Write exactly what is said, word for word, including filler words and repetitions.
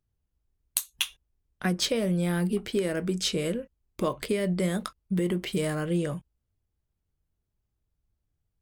Acel nyanga ki pyera abicel pok ki adek bedo pyera aryo.